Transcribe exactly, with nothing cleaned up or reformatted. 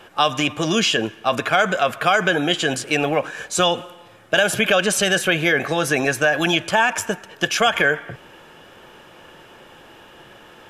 of the pollution, of the carbon, of carbon emissions in the world. So, Madam Speaker, I'll just say this right here in closing, is that when you tax the, the trucker,